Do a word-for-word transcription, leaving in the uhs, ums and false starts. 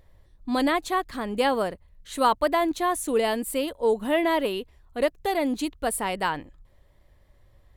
मनाच्या खांद्यावर श्वापदांच्या सुळ्यांचे ओघळणारे रक्तरंजित पसायदान